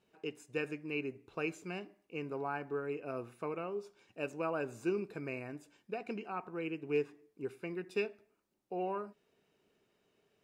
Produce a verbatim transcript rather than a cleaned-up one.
its designated placement in the library of photos, as well as zoom commands that can be operated with your fingertip or